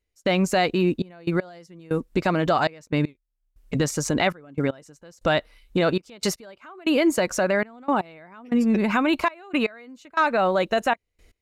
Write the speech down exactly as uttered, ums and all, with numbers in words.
things that you, you know, you realize when you become an adult. I guess maybe this isn't everyone who realizes this, but you know, you can't just be like, how many insects are there in Illinois, or how many how many coyote are in Chicago? Like that's actually